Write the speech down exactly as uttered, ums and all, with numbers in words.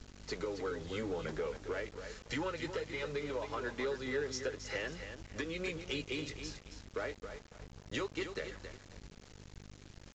to go where you want to go, right? If you want to get that damn thing to one hundred deals a year instead of ten, then you need eight agents, right? You'll get there.